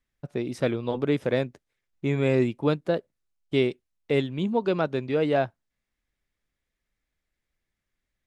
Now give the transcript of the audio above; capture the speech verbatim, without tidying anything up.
y salió un nombre diferente. Y me di cuenta que el mismo que me atendió allá